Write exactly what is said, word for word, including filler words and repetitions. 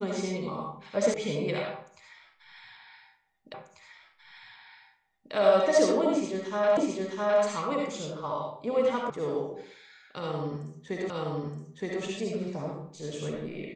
一些柠檬，而且便宜的。呃，但是有个问题就是它，问题就是它肠胃不是很好，因为它不就，嗯，所以就嗯，所以都是进行防止，所以。